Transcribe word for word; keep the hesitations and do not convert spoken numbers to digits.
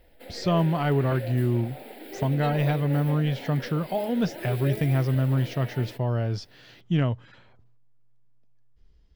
some, I would argue, fungi have a memory structure. Almost everything has a memory structure as far as, you know,